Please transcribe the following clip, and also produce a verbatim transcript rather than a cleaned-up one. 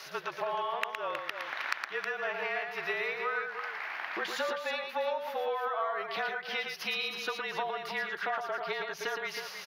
With the palm, so give them a hand today. We're, we're so thankful for our Encounter Kids team, so many volunteers across our campus every